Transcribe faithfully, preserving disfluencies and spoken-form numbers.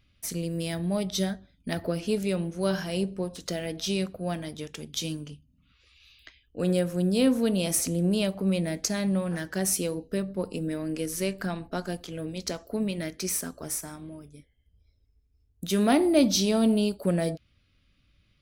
asilimia moja, na kwa hivyo mvua haipo, tutarajie kuwa na joto jingi. Unyevunyevu ni asilimia kumi na tano na kasi ya upepo imeongezeka mpaka kilomita kumi na tisa kwa saa moja. Jumanne jioni kuna